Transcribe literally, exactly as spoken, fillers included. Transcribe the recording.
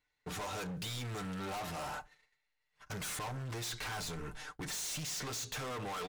for her demon lover. And from this chasm, with ceaseless turmoil